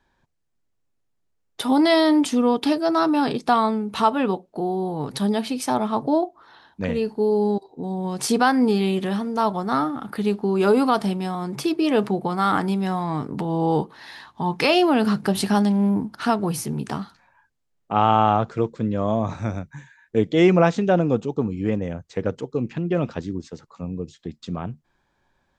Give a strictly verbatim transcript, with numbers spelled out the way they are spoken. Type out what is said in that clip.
저는 주로 퇴근하면 일단 밥을 먹고 저녁 식사를 하고 네. 그리고 뭐 집안일을 한다거나 그리고 여유가 되면 티비를 보거나 아니면 뭐 어, 게임을 가끔씩 하는 하고 있습니다. 아, 그렇군요. 네, 게임을 하신다는 건 조금 의외네요. 제가 조금 편견을 가지고 있어서 그런 걸 수도 있지만.